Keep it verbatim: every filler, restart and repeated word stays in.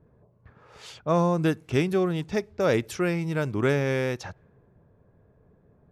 어 근데 개인적으로는 이 Take the A Train이란 노래 자